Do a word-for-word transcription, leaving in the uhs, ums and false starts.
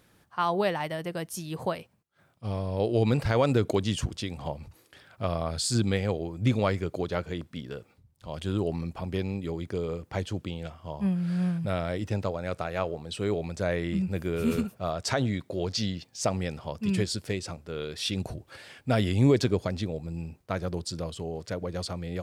还有未来的这个机会？呃，我们台湾的国际处境哈，呃，是没有另外一个国家可以比的。哦，就是我们旁边有一个派出兵了，哦，嗯嗯，那一天到晚要打压我们，所以我们在那个、嗯、呃参与国际上面哈，的确是非常的辛苦。嗯、那也因为这个环境，我们大家都知道说，在外交上面要